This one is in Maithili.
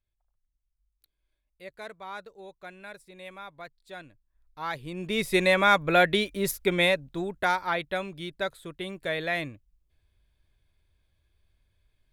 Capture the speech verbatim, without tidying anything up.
एकर बाद ओ कन्नड़ सिनेमा बच्चन आ हिन्दी सिनेमा ब्लडी इश्कमे दूटा आइटम गीतक शूटिंग कयलनि।